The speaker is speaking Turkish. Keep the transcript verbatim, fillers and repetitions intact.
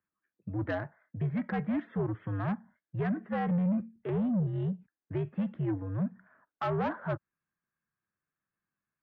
Bu da bizi kader sorusuna yanıt vermenin en iyi ve tek yolunun Allah hakkı